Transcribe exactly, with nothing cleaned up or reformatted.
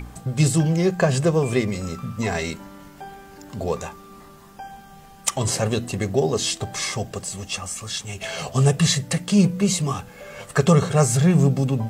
безумнее каждого времени, дня и года. Он сорвет тебе голос, чтоб шепот звучал слышней. Он напишет такие письма, в которых разрывы будут